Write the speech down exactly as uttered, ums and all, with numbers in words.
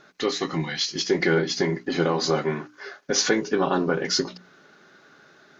Du hast vollkommen recht. Ich denke, ich denke, ich würde auch sagen, es fängt immer an bei der Exekution.